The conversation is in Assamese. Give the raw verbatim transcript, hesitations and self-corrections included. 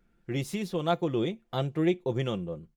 ঋষি ছোনাকলৈ আন্তৰিক অভিনন্দন